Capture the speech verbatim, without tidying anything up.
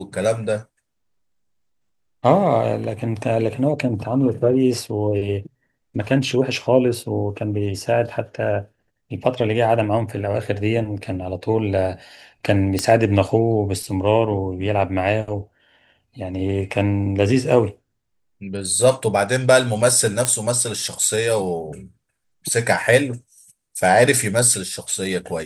والكلام ده. اه لكن لكن هو كان تعامله كويس وما كانش وحش خالص، وكان بيساعد حتى الفترة اللي جه قعد معاهم في الأواخر دي. كان على طول آه، كان بيساعد ابن أخوه باستمرار وبيلعب معاه، يعني كان لذيذ قوي. بالظبط. وبعدين بقى الممثل نفسه مثل الشخصية ومسكها حلو، فعارف يمثل الشخصية كويس.